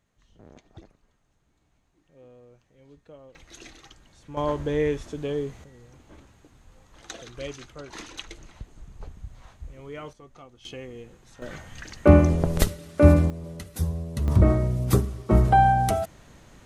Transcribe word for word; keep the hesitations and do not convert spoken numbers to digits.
Uh, and we caught small beds today. Yeah. And baby perch. And we also caught a shad. So.